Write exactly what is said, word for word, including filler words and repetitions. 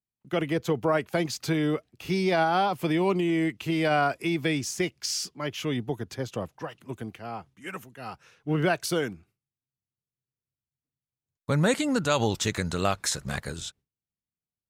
got to get to a break. Thanks to Kia for the all-new Kia E V six. Make sure you book a test drive. Great-looking car. Beautiful car. We'll be back soon. When making the double chicken deluxe at Macca's,